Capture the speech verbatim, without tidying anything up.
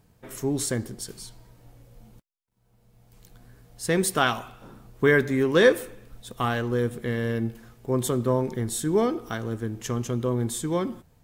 full sentences. Same style. Where do you live? So I live in Gongsun-dong in Suwon. I live in Cheoncheon-dong in Suwon.